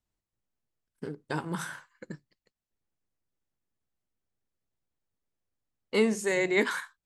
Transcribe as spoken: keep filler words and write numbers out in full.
Cama. ¿En serio?